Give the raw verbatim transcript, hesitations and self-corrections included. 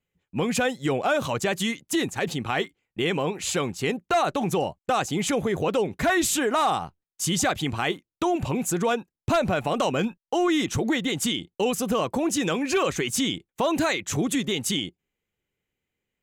蒙山永安好家居建材品牌联盟省钱大动作，大型盛会活动开始啦！旗下品牌东鹏瓷砖、盼盼防盗门、欧易橱柜电器、欧斯特空气能热水器、方太厨具电器。